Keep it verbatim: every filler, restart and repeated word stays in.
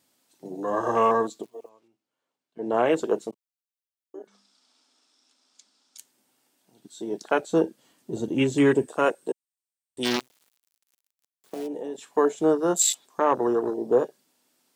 nerves to put on their knives. I got some. You can see it cuts it. Is it easier to cut than the plain edge portion of this? Probably a little bit.